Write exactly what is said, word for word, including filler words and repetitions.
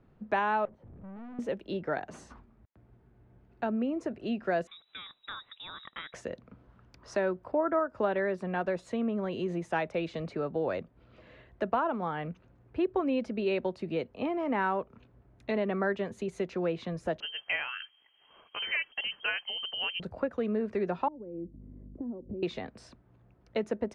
about means of egress. A means of egress exit. So corridor clutter is another seemingly easy citation to avoid. The bottom line, people need to be able to get in and out in an emergency situation such as to quickly move through the hallways to help patients. It's a potential